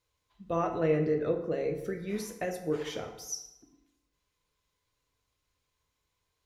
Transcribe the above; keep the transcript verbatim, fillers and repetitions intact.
bought land in Oakleigh for use as workshops.